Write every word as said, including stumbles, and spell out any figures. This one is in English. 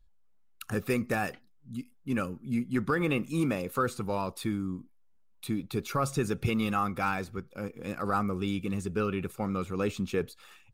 I think that, you, you know, you, you're bringing in Ime, first of all, to to to trust his opinion on guys with uh, around the league and his ability to form those relationships.